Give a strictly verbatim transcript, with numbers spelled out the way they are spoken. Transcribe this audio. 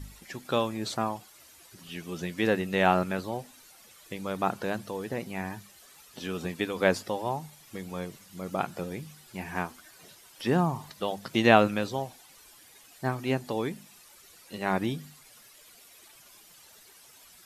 Chúc câu như sau. Je vous invite à dîner à la maison. Mình mời bạn tới ăn tối tại nhà. Je vous invite au restaurant. Mình mời mời bạn tới nhà hàng. Viens donc dîner à la maison. Nào đi ăn tối. Nhà đi.